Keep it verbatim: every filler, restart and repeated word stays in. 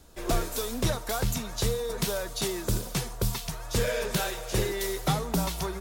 Toingia kati, cheza cheza cheza, eh, au na